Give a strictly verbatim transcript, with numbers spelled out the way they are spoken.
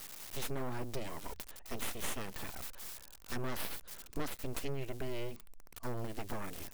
has no idea of it, and she shan't have. I must, must continue to be only the guardian.